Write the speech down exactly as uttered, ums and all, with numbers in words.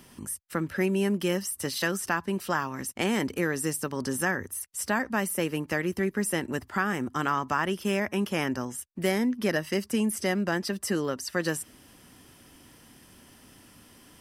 From premium gifts to show-stopping flowers and irresistible desserts, start by saving thirty-three percent with Prime on all body care and candles. Then get a fifteen-stem bunch of tulips for just